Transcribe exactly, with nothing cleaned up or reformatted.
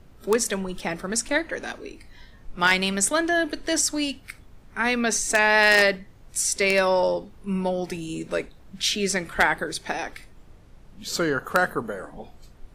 wisdom we can from his character that week. My name is Linda, but this week I'm a sad, stale, moldy, like, cheese and crackers pack. So you're a Cracker Barrel.